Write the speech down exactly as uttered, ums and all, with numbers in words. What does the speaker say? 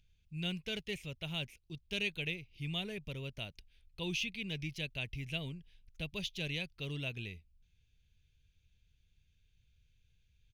नंतर ते स्वतःच उत्तरेकडे हिमालय पर्वतात कौशिकी नदीच्या काठी जाऊन तपश्चर्या करू लागले.